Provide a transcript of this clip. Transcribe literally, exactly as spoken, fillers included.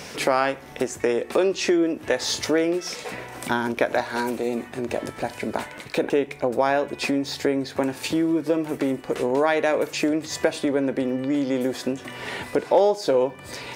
try is they untune their strings and get their hand in and get the plectrum back. It can take a while to tune strings when a few of them have been put right out of tune, especially when they've been really loosened. But also,